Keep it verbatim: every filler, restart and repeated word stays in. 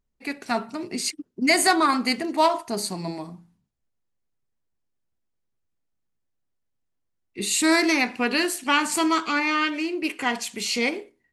Peki tatlım. işim ne zaman dedim, bu hafta sonu mu? Şöyle yaparız. Ben sana ayarlayayım birkaç bir şey.